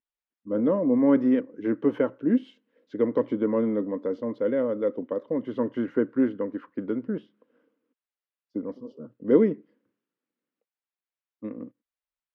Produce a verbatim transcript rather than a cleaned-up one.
Maintenant, au moment de dire je peux faire plus, c'est comme quand tu demandes une augmentation de salaire à ton patron. Tu sens que tu fais plus, donc il faut qu'il te donne plus. C'est dans ce sens-là. Ben oui. Mm, mm.